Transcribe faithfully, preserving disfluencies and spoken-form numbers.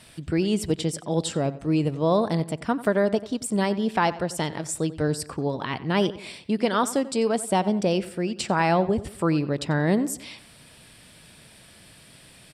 Breeze, which is ultra breathable, and it's a comforter that keeps ninety-five percent of sleepers cool at night. You can also do a seven-day free trial with free returns.